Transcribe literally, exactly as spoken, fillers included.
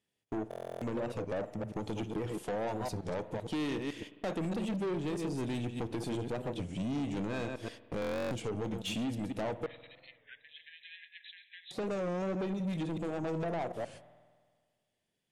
o melhor acertado por conta de performance e tal, porque ah, tem muitas divergências ali de potência de placa de vídeo, né, é, favoritismo e tal. Cada hora da Nvidia sempre é mais barata.